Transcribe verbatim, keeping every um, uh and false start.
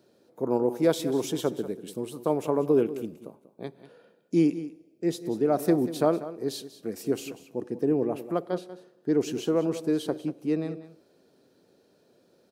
Cronología siglo seis antes de Cristo. Nosotros estamos hablando del quinto. ¿eh? Y esto del acebuchal es precioso, porque tenemos las placas, pero si observan ustedes aquí tienen